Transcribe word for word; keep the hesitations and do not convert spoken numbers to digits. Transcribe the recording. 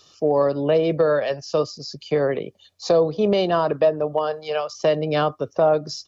for labor and Social Security. So he may not have been the one, you know, sending out the thugs